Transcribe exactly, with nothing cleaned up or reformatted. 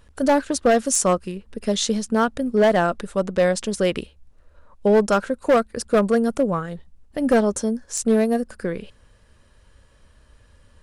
The doctor's wife is sulky because she has not been let out before the barrister's lady. Old Doctor Cork is grumbling at the wine, and Guttleton sneering at the cookery.